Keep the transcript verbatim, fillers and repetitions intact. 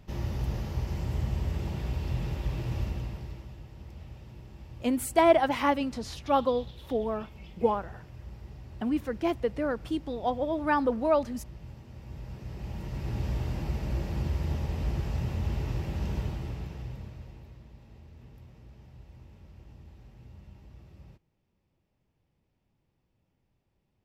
Instead of having to struggle for water. And we forget that there are people all around the world who